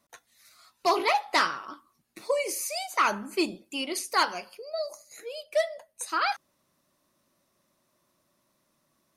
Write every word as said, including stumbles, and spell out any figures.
Bore da, pwy sydd am fynd i'r ystafell molchi gyntaf?